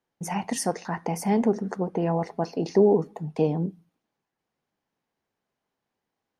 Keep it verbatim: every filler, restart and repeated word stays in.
Сайтар судалгаатай сайн төлөвлөгөөтэй явбал илүү үр дүнтэй юм.